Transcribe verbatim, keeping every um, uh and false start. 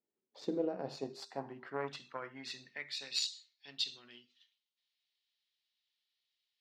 Similar acids can be created by using excess antimony.